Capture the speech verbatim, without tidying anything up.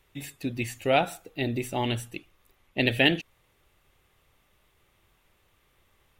leads to distrust and dishonesty, and eventually